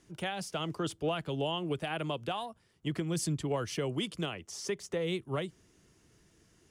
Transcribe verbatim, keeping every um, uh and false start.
Podcast. I'm Chris Black along with Adam Abdallah. You can listen to our show weeknights, six to eight, right